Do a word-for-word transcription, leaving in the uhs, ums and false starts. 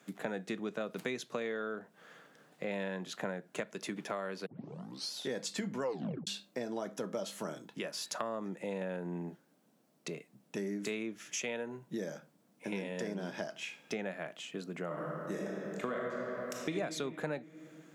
We kind of did without the bass player and just kind of kept the two guitars. Yeah, it's two bros and like their best friend. Yes, Tom and Dave. Dave, Dave Shannon. Yeah. And, and Dana Hatch. Dana Hatch is the drummer. Yeah. Correct. But yeah, so kind of